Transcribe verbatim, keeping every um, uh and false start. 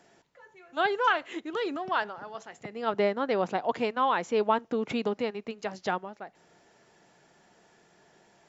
No, you know I, you know, you know what or not? I was like standing out there. Now they was like, okay, now I say one, two, three, don't take anything, just jump. I was like,